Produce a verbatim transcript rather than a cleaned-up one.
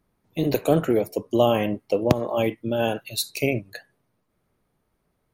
In the country of the blind, the one-eyed man is king.